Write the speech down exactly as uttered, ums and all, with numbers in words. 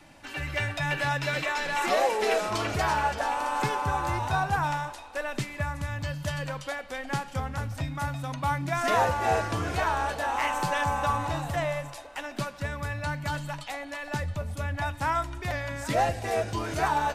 Siete pulgadas.